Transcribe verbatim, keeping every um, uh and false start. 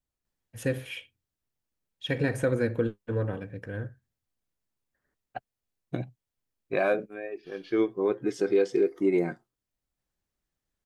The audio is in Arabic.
صفر. شكلي هكسبه زي كل مرة على فكرة، ها؟ يا عم ماشي، هنشوف، هو لسه في أسئلة كتير يعني.